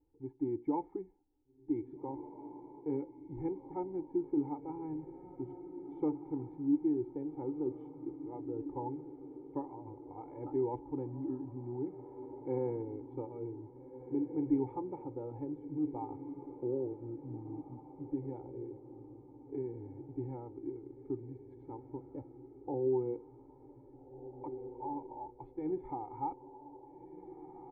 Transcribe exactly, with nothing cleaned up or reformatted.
Hvis det er Joffrey, det er ikke så godt. Øh, I hans primære tilfælde har, der har han, så kan man sige ikke, Stannis har jo været, har været konge før, og er det jo også på den nye ø lige nu, ikke? Øh, så, øh, men, men det er jo ham, der har været hans umiddelbare overordnet i, i, i det her, øh, øh, i det her øh, feudalistiske samfund. Ja. Og, øh, og, og, og, og Stannis har, har